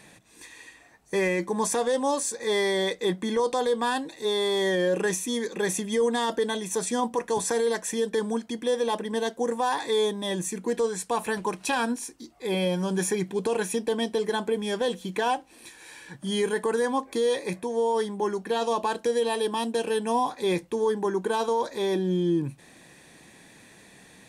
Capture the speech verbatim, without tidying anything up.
Eh, como sabemos, eh, el piloto alemán eh, reci recibió una penalización por causar el accidente múltiple de la primera curva en el circuito de Spa-Francorchamps, eh, donde se disputó recientemente el Gran Premio de Bélgica. Y recordemos que estuvo involucrado, aparte del alemán de Renault, eh, estuvo involucrado el...